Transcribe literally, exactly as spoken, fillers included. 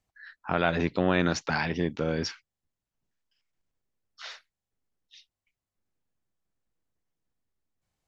Hablar así como de nostalgia y todo eso.